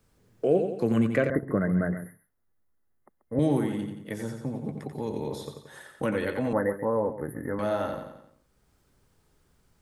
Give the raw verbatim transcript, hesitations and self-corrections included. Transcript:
o comunicarte con animales. Uy, eso es como un poco dudoso. Bueno, ya como manejo pues idioma